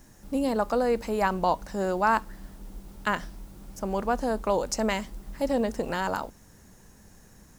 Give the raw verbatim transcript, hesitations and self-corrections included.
นี่ไงเราก็เลยพยายามบอกเธอว่าอ่ะสมมุติว่าเธอโกรธใช่ไหมให้เธอนึกถึงหน้าเรา